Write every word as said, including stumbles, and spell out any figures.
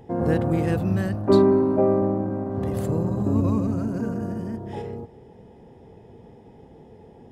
that we have met before.